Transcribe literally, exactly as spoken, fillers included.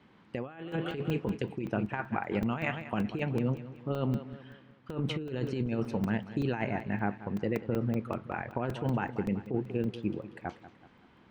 แต่ว่าเรื่องคลิปนี้ผมจะคุยตอนภาคบ่ายอย่างน้อยอ่ะก่อนเที่ยงผมต้องเพิ่มเพิ่มชื่อและ Gmail ส่งมาที่ ไลน์ แอดนะครับผมจะได้เพิ่มให้ก่อนบ่ายเพราะว่าช่วงบ่ายจะเป็นพูดเรื่องคีย์เวิร์ดครับ